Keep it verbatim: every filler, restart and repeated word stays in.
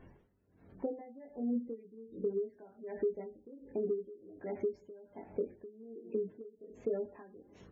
The measure aims to reduce the risk of representatives engaging in aggressive sales tactics to meet inflated sales targets.